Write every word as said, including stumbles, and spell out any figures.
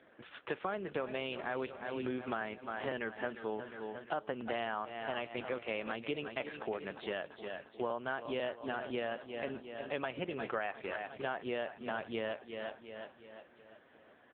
To find the domain, I would I would move my pen or pencil up and down, and I think, okay, am I getting X coordinates yet? Well, not yet, not yet. And am I hitting the graph yet? Not yet, not yet.